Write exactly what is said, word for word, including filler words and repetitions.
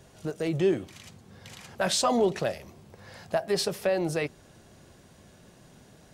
that they do. Now, some will claim that this offends a